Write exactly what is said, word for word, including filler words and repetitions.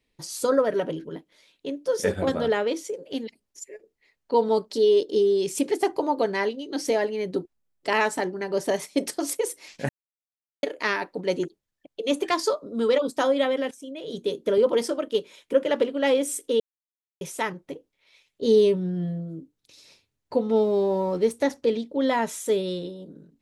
solo ver la película. Entonces, Es cuando verdad. la ves en, en la casa, como que eh, siempre estás como con alguien, no sé, alguien en tu casa, alguna cosa así. Entonces, a completito. En este caso, me hubiera gustado ir a verla al cine y te, te lo digo por eso, porque creo que la película es eh, interesante. em, como de estas películas. eh,